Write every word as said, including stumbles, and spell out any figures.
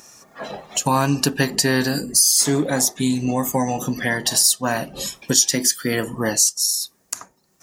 Chuan depicted Suit as being more formal compared to Sweat, which takes creative risks.